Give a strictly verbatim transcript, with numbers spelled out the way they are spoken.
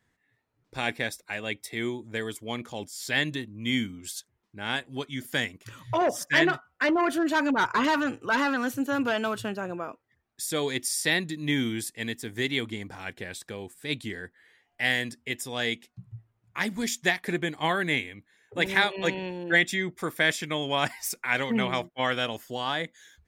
podcast I like too. There was one called Send News, not What You Think. Oh, Send... I know, I know what you're talking about. I haven't, I haven't listened to them, but I know what you're talking about. So it's Send News, and it's a video game podcast. Go figure. And it's like, I wish that could have been our name. Like how, mm. like, grant you professional wise, I don't know how far that'll fly,